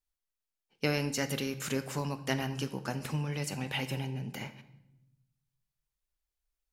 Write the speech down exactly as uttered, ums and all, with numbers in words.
여행자들이 불에 구워 먹다 남기고 간 동물 내장을 발견했는데